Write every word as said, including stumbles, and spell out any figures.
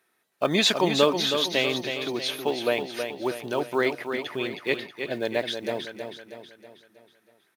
A musical, a musical note sustained to, to its full length, with no break between it and the next note.